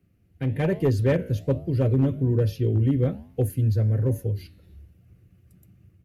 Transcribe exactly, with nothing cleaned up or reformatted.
Encara que és verd es pot posar d'una coloració oliva o fins a marró fosc.